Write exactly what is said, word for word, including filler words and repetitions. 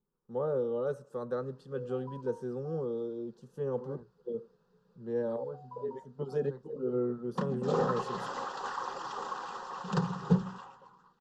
Moi, euh, voilà, ça te fait un dernier petit match de rugby de la saison euh, qui fait un peu. Ouais. euh, mais euh, Bah, moi, j'ai j'ai j'ai explosé les cours j'accepte. le, le cinq juin. euh, c'est